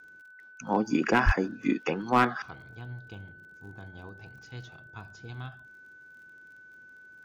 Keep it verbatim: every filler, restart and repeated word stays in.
我而家喺愉景灣蘅欣徑，附近有停車場泊車嗎